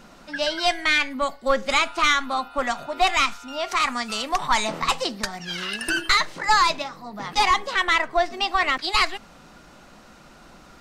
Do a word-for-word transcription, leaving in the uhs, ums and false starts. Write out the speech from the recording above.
یه من با قدرتم با کلاهخود رسمی فرمانده مخالفت داری؟ افراد خوبم دارم تمرکز میکنم. این از اون